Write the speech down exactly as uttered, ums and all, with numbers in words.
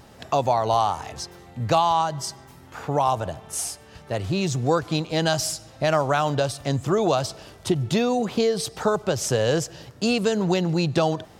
of our lives. God's providence, that He's working in us and around us and through us to do His purposes, even when we don't